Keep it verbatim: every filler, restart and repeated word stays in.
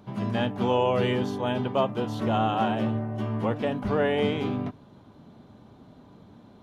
in that glorious land above the sky. Work and pray